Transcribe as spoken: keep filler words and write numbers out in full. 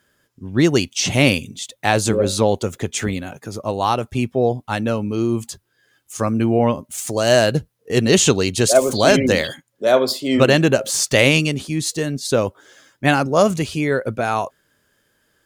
really changed as a yeah. result of Katrina, because a lot of people I know moved from New Orleans, fled initially, just fled huge. there. That was huge. But ended up staying in Houston. So, man, I'd love to hear about